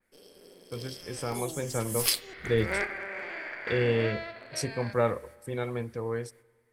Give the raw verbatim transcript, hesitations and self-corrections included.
Entonces estábamos pensando, de hecho, eh, si comprar finalmente O S